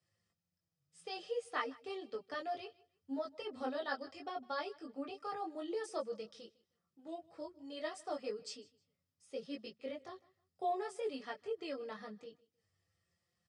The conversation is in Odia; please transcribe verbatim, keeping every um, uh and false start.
ସେହି ସାଇକେଲ୍ ଦୋକାନରେ ମୋତେ ଭଲ ଲାଗୁଥିବା ବାଇକ୍‌ଗୁଡ଼ିକର ମୂଲ୍ୟ ସବୁ ଦେଖି ମୁଁ ଖୁବ୍ ନିରାଶ ହେଉଛି। ସେହି ବିକ୍ରେତା କୌଣସି ରିହାତି ଦେଉନାହାନ୍ତି।